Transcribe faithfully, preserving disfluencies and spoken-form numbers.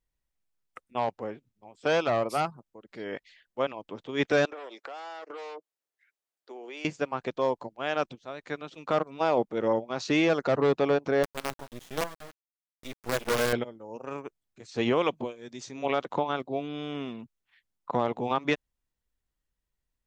No, pues no sé, la verdad, porque, bueno, tú estuviste dentro del carro, tú viste más que todo cómo era, tú sabes que no es un carro nuevo, pero aún así el carro yo te lo entregué en buenas condiciones y pues lo del olor, qué sé yo, lo puedes disimular con algún, con algún ambiente.